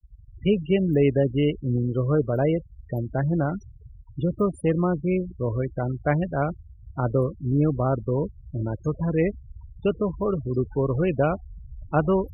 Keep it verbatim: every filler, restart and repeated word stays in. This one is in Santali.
ᱴᱷᱤᱠ ᱜᱮᱢ ᱞᱟᱹᱭᱫᱟ ᱡᱮ ᱤᱧᱤᱧ ᱨᱚᱦᱚᱭ ᱵᱟᱲᱟᱭᱮᱫ ᱠᱟᱱ ᱛᱟᱦᱮᱱᱟ, ᱡᱚᱛᱚ ᱥᱮᱨᱢᱟ ᱜᱮ ᱨᱚᱦᱚᱭ ᱠᱟᱱ ᱛᱟᱦᱮᱸᱫᱼᱟ᱾ ᱟᱫᱚ ᱱᱤᱭᱟᱹ ᱵᱟᱨ ᱫᱚ ᱚᱱᱟ ᱴᱚᱴᱷᱟᱨᱮ ᱡᱚᱛᱚ ᱦᱚᱲ ᱦᱩᱲᱩ ᱠᱚ ᱨᱚᱦᱚᱭᱫᱟ᱾ ᱟᱫᱚ